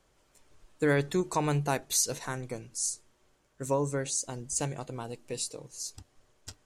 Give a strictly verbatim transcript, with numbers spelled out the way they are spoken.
There are two common types of handguns: revolvers and semi-automatic pistols.